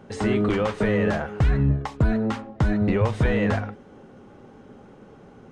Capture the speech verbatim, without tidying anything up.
siku yofera yofera